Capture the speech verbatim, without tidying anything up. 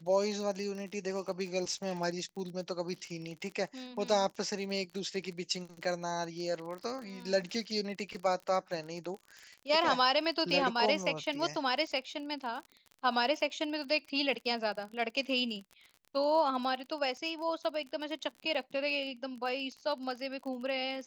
Boys वाली unity देखो कभी गर्ल्स में, हमारी स्कूल में तो कभी थी नहीं, ठीक है। हम्म वो तो हम्म आपसरी में एक दूसरे की बिचिंग करना और ये और वो, तो हम्म। लड़कियों की यूनिटी की बात तो आप रहने ही दो। यार ठीक है। हमारे में तो थी, लड़कों हमारे में सेक्शन, होती वो है। तुम्हारे सेक्शन में था। हमारे सेक्शन में तो देख थी लड़कियां ज्यादा, लड़के थे ही नहीं। तो हमारे तो वैसे ही वो सब एकदम ऐसे चक्के रखते थे कि एकदम भाई सब मजे में घूम रहे हैं,